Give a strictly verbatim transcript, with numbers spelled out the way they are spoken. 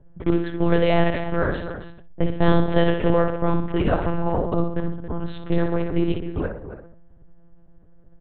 Boots for the attic first. They found that a door from the upper hall opened on a stairway leading to it.